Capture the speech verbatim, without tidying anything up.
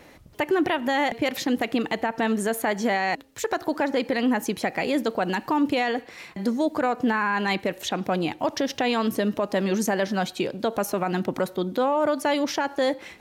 Tak naprawdę pierwszym takim etapem w zasadzie w przypadku każdej pielęgnacji psiaka jest dokładna kąpiel, dwukrotna, najpierw w szamponie oczyszczającym, potem już w zależności dopasowanym po prostu do rodzaju szaty,